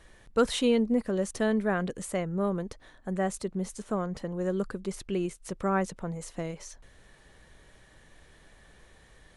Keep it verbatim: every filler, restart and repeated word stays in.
Both she and Nicholas turned round at the same moment, and there stood Mister Thornton with a look of displeased surprise upon his face.